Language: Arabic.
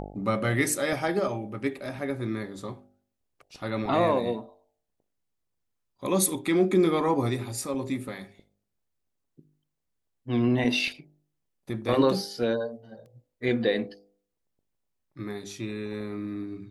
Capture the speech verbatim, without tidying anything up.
ب- بجس اي حاجة او ببيك اي حاجة في دماغي، صح؟ مش حاجة اه معينة يعني. اه. خلاص اوكي، ممكن نجربها دي، حاسسها لطيفة يعني. ماشي. تبدأ انت. خلاص، آه، ابدأ انت. ماشي.